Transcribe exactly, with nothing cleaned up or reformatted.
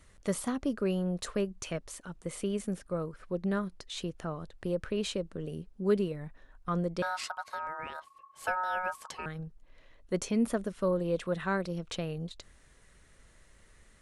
The sappy green twig tips of the season's growth would not, she thought, be appreciably woodier on the day so near the time. The tints of the foliage would hardly have changed.